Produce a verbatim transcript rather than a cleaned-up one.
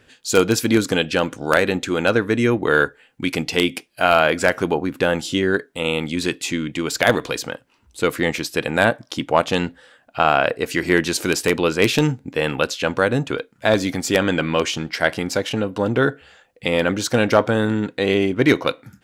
So this video is going to jump right into another video where we can take uh, exactly what we've done here and use it to do a sky replacement. So if you're interested in that, keep watching. Uh, if you're here just for the stabilization, then let's jump right into it. As you can see, I'm in the motion tracking section of Blender, and I'm just going to drop in a video clip.